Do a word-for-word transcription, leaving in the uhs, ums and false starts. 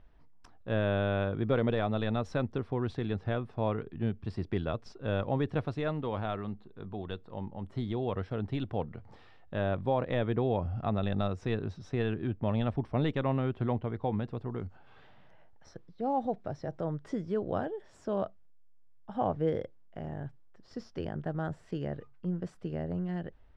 Eh, vi börjar med det, Anna-Lena. Center for Resilient Health har nu precis bildats. Eh, om vi träffas igen då här runt bordet om, om tio år och kör en till podd. Eh, var är vi då, Anna-Lena? Ser, ser utmaningarna fortfarande likadana ut? Hur långt har vi kommit? Vad tror du? Alltså, jag hoppas ju att om tio år så har vi ett system där man ser investeringar